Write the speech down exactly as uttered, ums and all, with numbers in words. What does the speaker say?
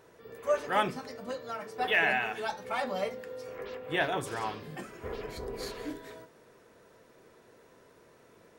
Of course, it could be something completely unexpected. Yeah. You got the Tri-Blade. Yeah, that was wrong.